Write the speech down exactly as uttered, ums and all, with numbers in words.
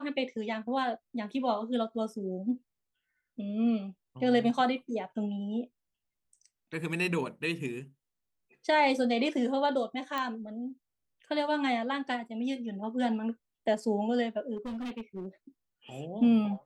ให้ไปถือยางเพราะว่าอย่างที่บอกก็คือเราตัวสูง อืม อ๋อก็เลยเป็นข้อได้เปรียบตรงนี้ ก็คือไม่ได้โดดได้ถือ ใช่ส่วนใหญ่ได้ถือเพราะว่าโดดไม่ข้ามเหมือนเขาเรียกว่าไงอะร่างกายอาจจะไม่ยืดหยุ่นเท่าเพื่อนมั้งแต่สูงก็เลยแบบเออเพื่อนก็ให้ไปถือ โอ้อืม